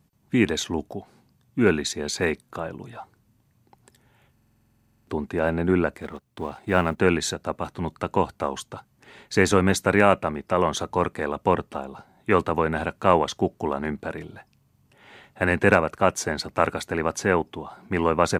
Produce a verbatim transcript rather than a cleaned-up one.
Viides luku. Yöllisiä seikkailuja. Tuntia ennen ylläkerrottua Jaanan töllissä tapahtunutta kohtausta seisoi mestari Aatami talonsa korkeilla portailla, jolta voi nähdä kauas kukkulan ympärille. Hänen terävät katseensa tarkastelivat seutua, milloin vasen